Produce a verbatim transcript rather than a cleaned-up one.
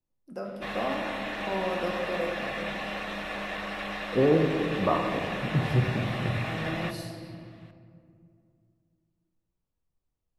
Donkey Kong o Doctor Eggman. El bajo. Vamos.